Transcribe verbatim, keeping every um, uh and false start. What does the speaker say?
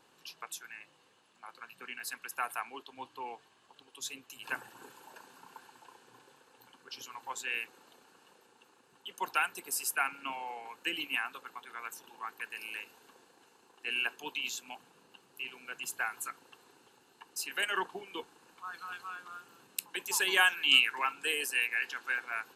partecipazione alla maratona di Torino è sempre stata molto molto, molto, molto sentita. Poi ci sono cose importanti che si stanno delineando per quanto riguarda il futuro anche delle, del podismo di lunga distanza. Silvano Rukundo, vai, vai, vai, vai. ventisei anni, ruandese, gareggia per